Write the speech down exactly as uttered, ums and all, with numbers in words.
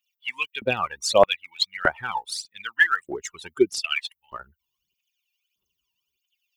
He looked about and saw that he was near a house, in the rear of which was a good-sized barn.